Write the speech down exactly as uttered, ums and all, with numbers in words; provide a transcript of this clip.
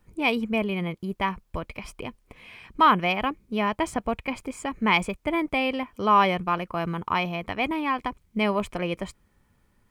ja Ihmeellinen Itä-podcastia. Mä oon Veera, ja tässä podcastissa mä esittelen teille laajan valikoiman aiheita Venäjältä, Neuvostoliitosta